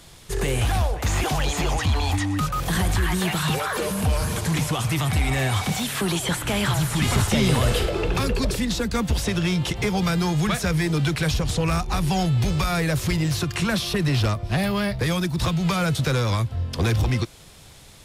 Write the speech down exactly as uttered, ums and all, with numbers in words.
Zéro, zéro limite. Radio libre. Tous les soirs dès vingt et une heures. Diffoulé sur Skyrock. Diffoulé sur Skyrock. Un coup de fil chacun pour Cédric et Romano. Vous ouais. le savez, nos deux clasheurs sont là. Avant Booba et La Fouine, ils se clashaient déjà. Eh ouais. D'ailleurs, on écoutera Booba là tout à l'heure. Hein. On avait promis.